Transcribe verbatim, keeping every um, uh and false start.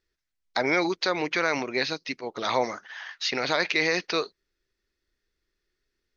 A mí me gustan mucho las hamburguesas tipo Oklahoma. Si no sabes qué es esto,